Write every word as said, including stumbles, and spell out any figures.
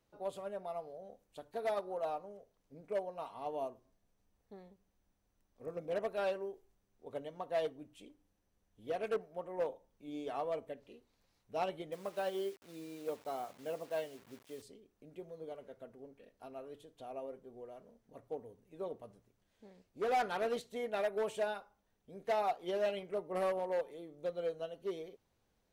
కోసమనే మనము చక్కగా కూడాను ఇంట్లో ఉన్న ఆవాలు, రెండు మిరపకాయలు, ఒక నిమ్మకాయ గుచ్చి ఎర్రటి మూటలో ఈ ఆవాలు కట్టి దానికి నిమ్మకాయ ఈ యొక్క మిరపకాయని గుచ్చేసి ఇంటి ముందు కనుక కట్టుకుంటే ఆ నరదిష్టి చాలా వరకు కూడాను వర్కౌట్ అవుతుంది. ఇది ఒక పద్ధతి. ఇలా నరదిష్టి, నరఘోష, ఇంకా ఏదైనా ఇంట్లో గృహంలో ఇబ్బందులు దానికి